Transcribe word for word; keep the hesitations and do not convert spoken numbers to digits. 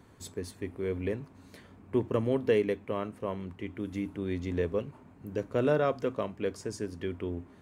specific wavelength to promote the electron from T two G to E G level. The color of the complexes is due to